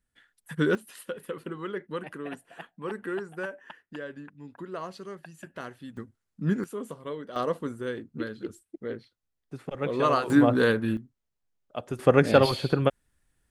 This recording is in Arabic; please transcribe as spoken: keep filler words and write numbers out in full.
طب يا اسطى، طب انا بقول لك مارك رويز. مارك رويز ده يعني من كل عشرة في ستة عارفينه. مين أسامة صحراوي ده؟ أعرفه إزاي؟ ماشي يا اسطى، ماشي. بتتفرجش والله على العظيم ما يعني. ما بتتفرجش على ماتشات ماشي. الم...